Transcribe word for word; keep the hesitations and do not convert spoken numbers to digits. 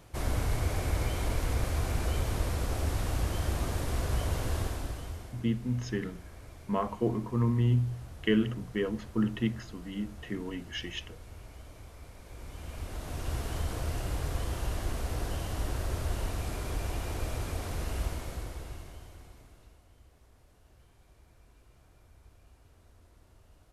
Bieten zählen Makroökonomie, Geld- und Währungspolitik sowie Theoriegeschichte.